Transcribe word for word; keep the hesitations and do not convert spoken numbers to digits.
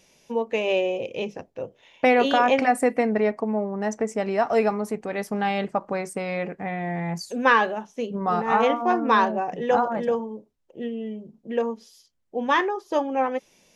Como que, exacto. Pero Y cada en clase tendría como una especialidad, o digamos, si tú eres una elfa, puede ser... eh, s- maga, sí, ma- una elfa es ah, ok. maga. Los, Ah, ya. los, l- los humanos son normalmente